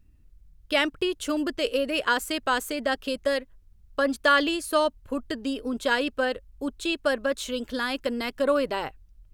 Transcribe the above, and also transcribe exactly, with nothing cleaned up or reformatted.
केम्प्टी छुंभ ते एह्‌दे आस्से पास्से दा खेतर पंजताली सौ फुट्ट दी ऊँचाई पर उच्ची परबत श्रृंखलाएं कन्नै घरोए दा ऐ।